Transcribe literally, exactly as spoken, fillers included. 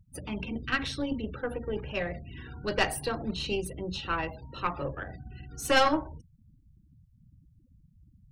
and can actually be perfectly paired with that Stilton cheese and chive popover. So